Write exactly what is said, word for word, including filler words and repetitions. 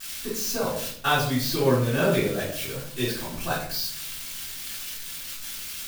itself, as we saw in an earlier lecture, is complex.